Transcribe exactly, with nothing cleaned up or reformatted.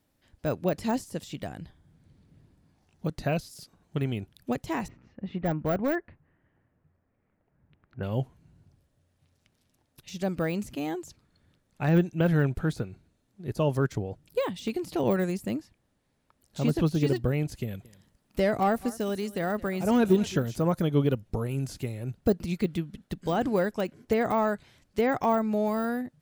But what tests have she done? What tests? What do you mean? What tests? Has she done blood work? No. Has she done brain scans? I haven't met her in person. It's all virtual. Yeah, she can still order these things. How she's am I supposed a, to get a, a brain scan? There are facilities. There are brain scans. I don't have insurance. I'm not going to go get a brain scan. But you could do, do blood work. Like there are, there are more